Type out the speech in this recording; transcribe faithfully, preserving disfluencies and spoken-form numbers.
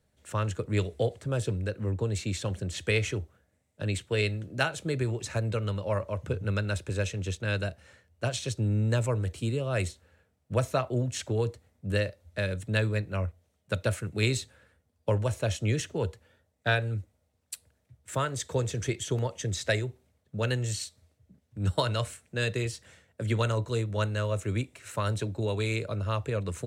fans got real optimism that we're going to see something special, and he's playing. That's maybe what's hindering him or, or putting him in this position just now, that that's just never materialised with that old squad that have now went their, their different ways, or with this new squad. And fans concentrate so much on style. Winning's not enough nowadays. If you win ugly one nil every week, fans will go away unhappy, or they'll